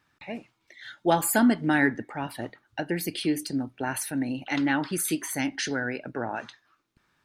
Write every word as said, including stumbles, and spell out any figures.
Okay. While some admired the prophet, others accused him of blasphemy, and now he seeks sanctuary abroad.